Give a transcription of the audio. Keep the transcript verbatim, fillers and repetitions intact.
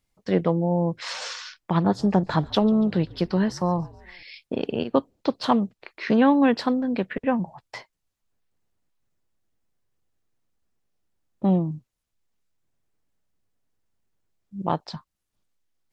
것들이 너무 많아진다는 단점도 있기도 해서 이, 이것도 참 균형을 찾는 게 필요한 것 같아. 응, 맞아.